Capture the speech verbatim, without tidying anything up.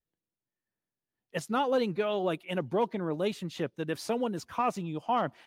It's not letting go like in a broken relationship that if someone is causing you harm,